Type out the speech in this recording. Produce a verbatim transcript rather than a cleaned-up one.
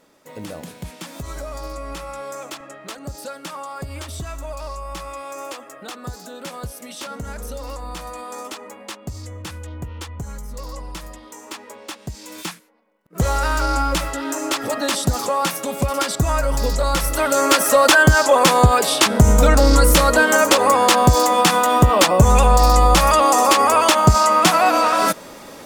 النوم. من تنهایی شبا نه من درست میشم نه تو رفت خودش نخواست گفتمش کار خداست دلم ساده نباش دلم ساده نباش